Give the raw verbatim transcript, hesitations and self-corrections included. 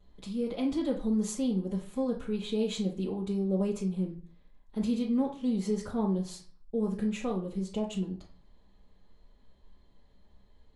But he had entered upon the scene with a full appreciation of the ordeal awaiting him, and he did not lose his calmness or the control of his judgment.